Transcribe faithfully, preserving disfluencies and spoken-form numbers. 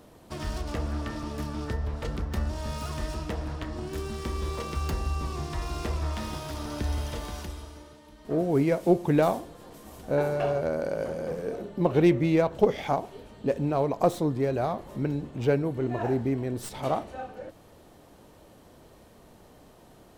وهي أكلة مغربية قحة، لأنه الأصل ديالها من الجنوب المغربي من الصحراء.